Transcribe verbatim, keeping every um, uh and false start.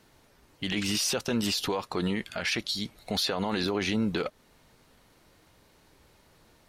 Il existe certaines histoires connues à Chéki concernant les origines de